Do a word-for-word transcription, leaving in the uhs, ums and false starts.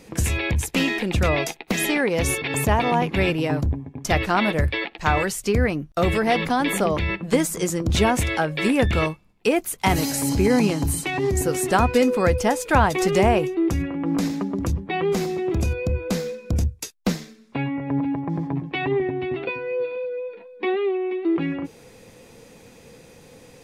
speed control, Sirius satellite radio, tachometer, power steering, overhead console. This isn't just a vehicle, it's an experience. So stop in for a test drive today.